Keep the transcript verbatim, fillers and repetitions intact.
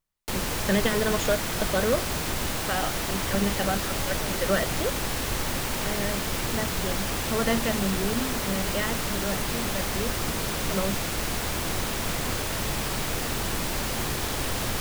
السنة دي عندنا مشروع التخرج، فبنحاول إن احنا بقى نخطط من دلوقتي. آه، بس يعني هو ده كان اليوم. آه، رجعت دلوقتي اتغديت خلاص.